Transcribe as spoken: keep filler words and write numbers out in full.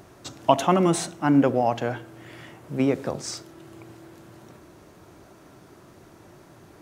autonomous underwater vehicles.